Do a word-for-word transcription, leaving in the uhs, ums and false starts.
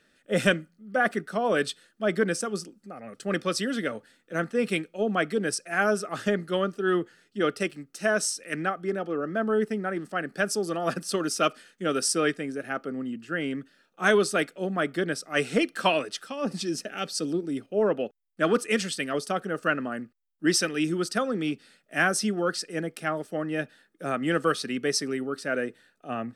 And back in college, my goodness, that was, I don't know, twenty plus years ago. And I'm thinking, oh my goodness, as I'm going through, you know, taking tests and not being able to remember everything, not even finding pencils and all that sort of stuff, you know, the silly things that happen when you dream, I was like, oh my goodness, I hate college. College is absolutely horrible. Now, what's interesting, I was talking to a friend of mine recently who was telling me as he works in a California um, university, basically works at a um,